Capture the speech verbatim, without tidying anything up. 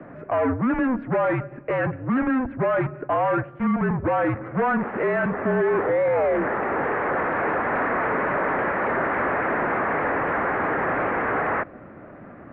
are women's rights, and women's rights are human rights once and for all.